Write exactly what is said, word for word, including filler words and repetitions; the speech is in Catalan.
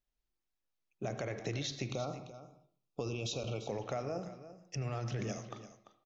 La característica podria ser recol·locada en un altre lloc.